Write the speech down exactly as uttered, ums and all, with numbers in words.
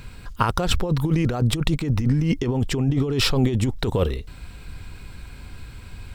আকাশপথগুলি রাজ্যটিকে দিল্লি এবং চণ্ডীগড়ের সঙ্গে যুক্ত করে।